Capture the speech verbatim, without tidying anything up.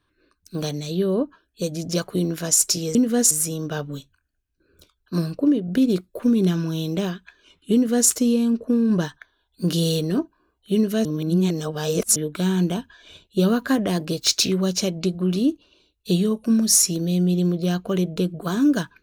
nga nayo yagijja ku University ya University Zimbabwe. Mu nkumi bbiri kkumi na mwenda University y'Enkumba ng'eno University Mininya Uganda yawa Kadaga ekitiibwa kya diguli ey'okumusiima emirimu gy'akoledde eggwanga